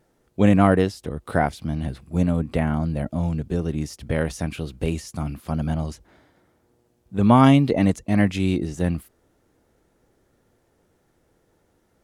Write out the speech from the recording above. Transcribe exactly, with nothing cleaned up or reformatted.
When an artist or craftsman has winnowed down their own abilities to bare essentials based on fundamentals, the mind and its energy is then